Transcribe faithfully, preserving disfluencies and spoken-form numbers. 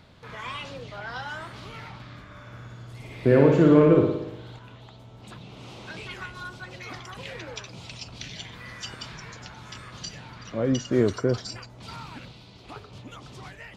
Dang, bro. Then what you gonna do? Why you still cussing?